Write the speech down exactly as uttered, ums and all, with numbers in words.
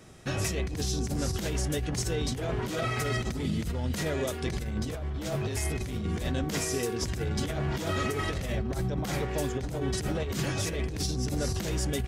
Technicians in the place make them say yup, yup, cause we gon' tear up the game. Yup, yup, it's the beef, and the miss here to stay. Yup, yup, with the head, rock the microphones with no delay. Technicians in the place make